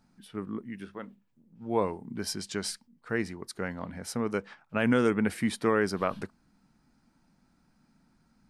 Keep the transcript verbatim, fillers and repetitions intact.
sort of you just went, whoa, this is just crazy what's going on here. Some of the, and I know there have been a few stories about the